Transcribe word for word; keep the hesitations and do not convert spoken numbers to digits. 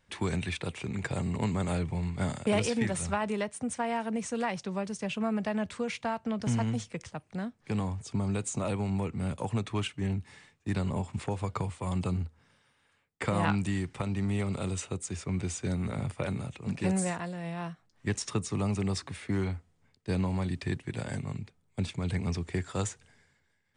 Tour endlich stattfinden kann und mein Album. Ja, ja eben, das war die letzten zwei Jahre nicht so leicht. Du wolltest ja schon mal mit deiner Tour starten und das mhm. hat nicht geklappt, ne? Genau, zu meinem letzten Album wollten wir auch eine Tour spielen, die dann auch im Vorverkauf war und dann kam ja. die Pandemie und alles hat sich so ein bisschen äh, verändert. Und kennen jetzt, wir alle, ja. Jetzt tritt so langsam das Gefühl der Normalität wieder ein und manchmal denkt man so, okay, krass,